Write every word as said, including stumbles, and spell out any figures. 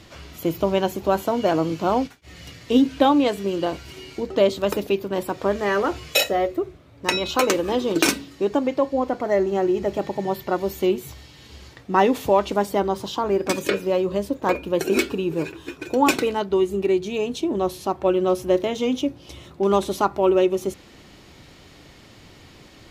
Vocês estão vendo a situação dela, não estão? Então, minhas lindas, o teste vai ser feito nessa panela, certo? Na minha chaleira, né, gente? Eu também tô com outra panelinha ali, daqui a pouco eu mostro pra vocês. Maio Forte vai ser a nossa chaleira, pra vocês verem aí o resultado, que vai ser incrível. Com apenas dois ingredientes, o nosso sapólio e o nosso detergente. O nosso sapólio aí, vocês...